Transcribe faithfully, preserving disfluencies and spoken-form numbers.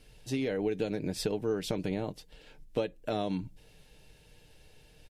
I would have done it in a silver or something else. But um,